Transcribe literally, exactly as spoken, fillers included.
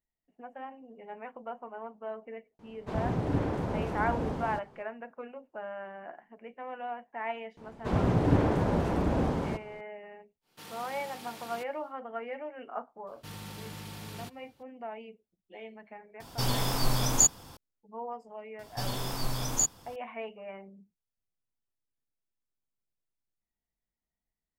بس مثلا لما ياخد بقى صدمات بقى وكده كتير بقى، هيتعود بقى على الكلام ده كله، فهتلاقيه فاهمة اللي هو تعايش مثلا مع الشخص. آه، فهو يعني لما هتغيره هتغيره للأقوى، مش لما يكون ضعيف زي ما كان بيحصل معاه وهو صغير أو أي حاجة يعني.